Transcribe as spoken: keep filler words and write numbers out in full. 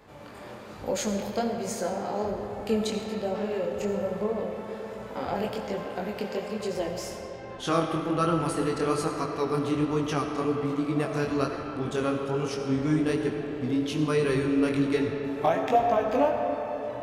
Ошондуктан биз ал кемчиликти дагы жойгонго аракеттер аракеттерди жасайбыз. Шаар тургундары маселе жаралса катталган жери боюнча аткаруу бийлигине кайрылат. Бул жаран конуш көйгөйүн айтып, биринчи май районуна келген. Айтылат, айтылат.